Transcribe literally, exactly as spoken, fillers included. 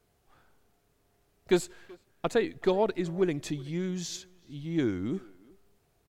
Because I'll tell you, God is willing to use you